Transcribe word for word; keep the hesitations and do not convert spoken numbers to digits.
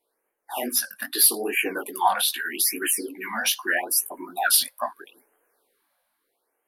Hence, at the dissolution of the monasteries, he received numerous grants of monastic property.